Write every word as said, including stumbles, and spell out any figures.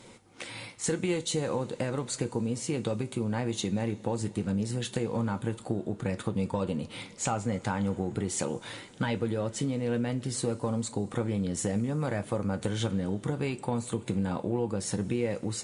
Srbija će od Evropske komisije dobiti u najvećoj meri pozitivan izveštaj o napretku u prethodnoj godini, saznaje Tanjug u Briselu. Najbolje ocenjeni elementi su ekonomsko upravljanje zemljom, reforma državne uprave i konstruktivna uloga Srbije u